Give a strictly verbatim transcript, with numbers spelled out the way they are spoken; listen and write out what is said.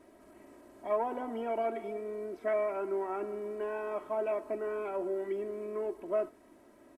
أولم ير الإنسان أنا خلقناه من نطفة